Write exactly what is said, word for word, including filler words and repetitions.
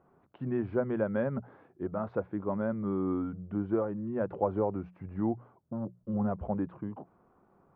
qui n'est jamais la même, et ben ça fait quand même euh, deux heures et demie à trois heures de studio où on apprend des trucs,